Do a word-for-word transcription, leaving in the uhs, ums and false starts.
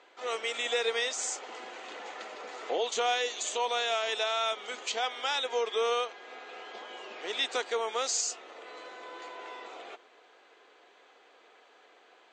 Millilerimiz Olcay sol ayağıyla mükemmel vurdu. Milli takımımız